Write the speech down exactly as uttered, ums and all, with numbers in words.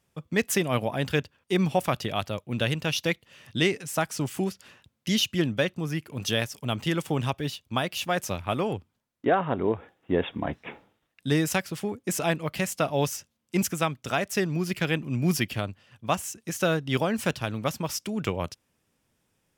mit zehn Euro Eintritt im Hoffa-Theater. Und dahinter steckt Les Saxophus. Die spielen Weltmusik und Jazz. Und am Telefon habe ich Mike Schweitzer. Hallo. Ja, hallo. Hier ist Mike. Les Saxophus ist ein Orchester aus insgesamt dreizehn Musikerinnen und Musikern. Was ist da die Rollenverteilung? Was machst du dort?